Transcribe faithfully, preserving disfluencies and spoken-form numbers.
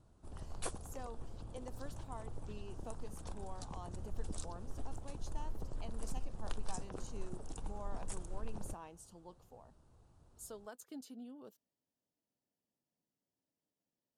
So in the first part, we focused more on the different forms of wage theft, and in the second part, we got into more of the warning signs to look for. So let's continue with